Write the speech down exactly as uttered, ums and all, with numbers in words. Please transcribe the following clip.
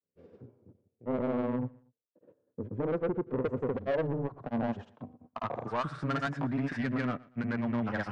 Защото просто е много нещо. Ако това с семнайсет години се видя на едно много място.